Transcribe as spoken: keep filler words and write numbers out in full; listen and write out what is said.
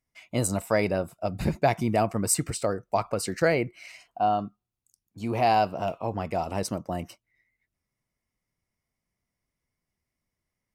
isn't afraid of, of backing down from a superstar blockbuster trade. Um, you have, uh, oh my God, I just went blank.